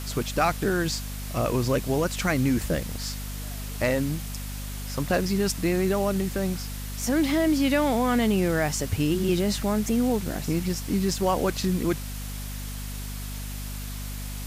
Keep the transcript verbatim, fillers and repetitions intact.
switch doctors. Uh, it was like, well, let's try new things. And sometimes you just you don't want new things. Sometimes you don't want a new recipe. You just want the old recipe. You just you just want what you what